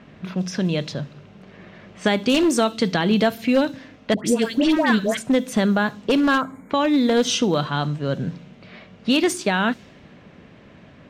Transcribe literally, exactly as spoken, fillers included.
funktionierte. Seitdem sorgte Dalli dafür, dass ihre Kinder am ersten Dezember immer volle Schuhe haben würden. Jedes Jahr